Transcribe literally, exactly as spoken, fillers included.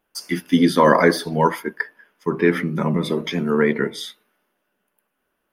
if these are isomorphic for different numbers of generators.